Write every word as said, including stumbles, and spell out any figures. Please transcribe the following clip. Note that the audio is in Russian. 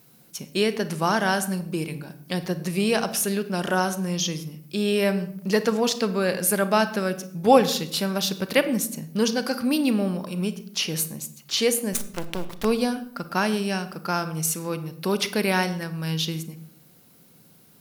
И это два разных берега. Это две абсолютно разные жизни. И для того, чтобы зарабатывать больше, чем ваши потребности, нужно как минимум иметь честность. Честность про то, кто я, какая я, какая у меня сегодня точка реальная в моей жизни.